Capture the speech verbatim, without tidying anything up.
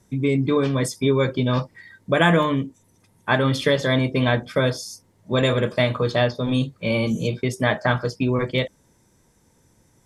been doing my speed work, you know, but I don't, I don't stress or anything. I trust whatever the plan coach has for me. And if it's not time for speed work yet,